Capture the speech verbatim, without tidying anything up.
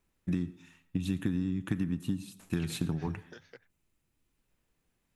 Des- Il faisait que des, que des bêtises, c'était assez drôle.